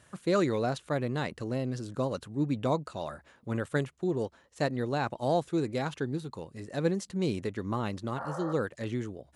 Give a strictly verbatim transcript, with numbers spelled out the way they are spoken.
Her failure last Friday night to land Missus Gullett's ruby dog collar when her French poodle sat in your lap all through the Gaster musical is evidence to me that your mind's not as alert as usual.